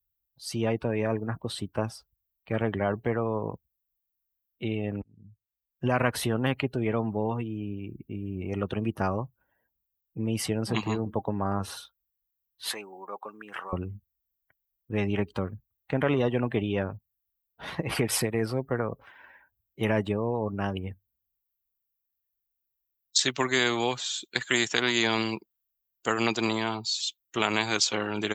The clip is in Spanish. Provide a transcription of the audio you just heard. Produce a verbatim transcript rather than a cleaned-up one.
Sí hay todavía algunas cositas que arreglar, pero en las reacciones que tuvieron vos y, y el otro invitado me hicieron sentir Ujú. un poco más seguro con mi rol de director, que en realidad yo no quería ejercer eso, pero era yo o nadie. Sí, porque vos escribiste el guión, pero no tenías planes de ser director.